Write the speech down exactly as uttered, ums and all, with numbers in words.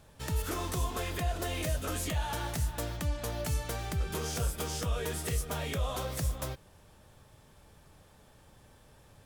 Кругом мы верные друзья, душа с душою здесь поет.